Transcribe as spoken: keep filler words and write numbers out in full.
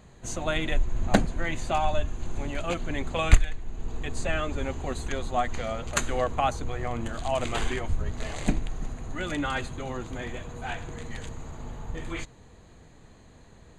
Insulated, uh, it's very solid. When you open and close it, it sounds and of course feels like a, a door possibly on your automobile, for example. Really nice doors made at the factory here. If we